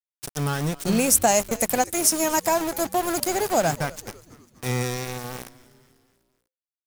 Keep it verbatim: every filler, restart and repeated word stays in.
Λίστα έχετε κρατήσει για να κάνουμε το επόμενο και γρήγορα. Ε,